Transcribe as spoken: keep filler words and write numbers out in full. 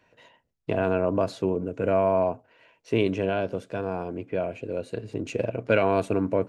Era una roba assurda, però sì, in generale Toscana mi piace, devo essere sincero, però sono un po'